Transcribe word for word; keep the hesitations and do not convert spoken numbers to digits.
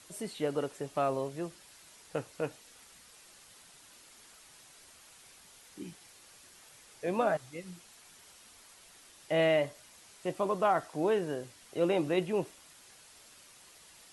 Assisti agora que você falou, viu? Eu imagino. É, você falou da coisa, eu lembrei de um